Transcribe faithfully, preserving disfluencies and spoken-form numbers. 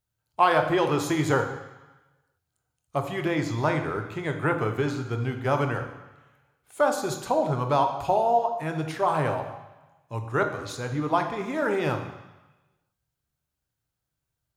I appeal to Caesar." A few days later, King Agrippa visited the new governor. Festus told him about Paul and the trial. Agrippa said he would like to hear him.